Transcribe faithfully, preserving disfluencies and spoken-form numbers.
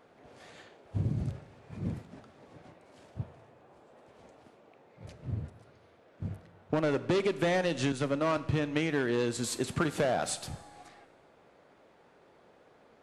One of the big advantages of a non-pin meter is, is it's pretty fast.